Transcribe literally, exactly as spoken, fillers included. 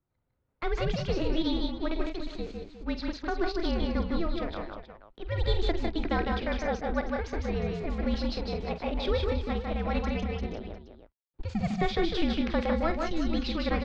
I was interested in reading one of the theses, which was published in the Wheel Journal. It really gave me something to think about in terms of what Ellipsis is and relationship is. I, I enjoyed the insight and I wanted to bring it to you. This is especially true because I want to make sure that I